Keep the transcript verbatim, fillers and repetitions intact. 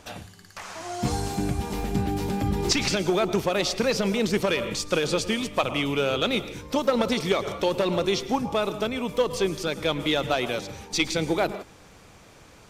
Xics en Cugat t'ofereix tres ambients diferents, tres estils per viure la nit, tot al mateix lloc, tot al mateix punt per tenir-ho tot sense canviar d'aires. Xics en Cugat.